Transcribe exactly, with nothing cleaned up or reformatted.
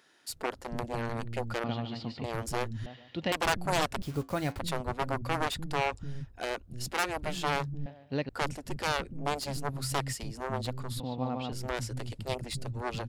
sportem medialnym jak piłka nożna, że są pieniądze. Tutaj brakuje takiego konia pociągowego, kogoś, kto e, sprawiłby, że lekkoatletyka będzie znowu sexy i znowu będzie konsumowana przez masy, tak jak niegdyś to było, że